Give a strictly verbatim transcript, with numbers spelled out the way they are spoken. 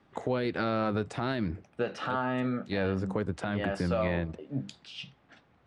quite uh, the time. The time. Yeah, it was quite the time-consuming yeah, so, end.